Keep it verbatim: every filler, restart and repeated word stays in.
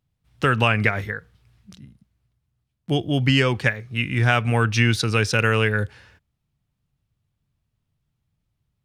third line guy here. We'll, we'll be okay. You, you have more juice, as I said earlier.